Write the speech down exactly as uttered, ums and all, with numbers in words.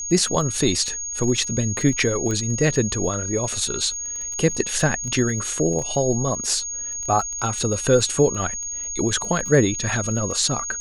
This one feast, for which the Benkucha was indebted to one of the officers, kept it fat during four whole months, but after the first fortnight it was quite ready to have another suck.